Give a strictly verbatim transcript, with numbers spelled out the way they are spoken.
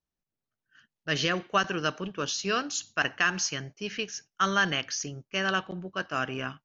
Vegeu quadre de puntuacions per camps científics en l'annex cinquè de la convocatòria.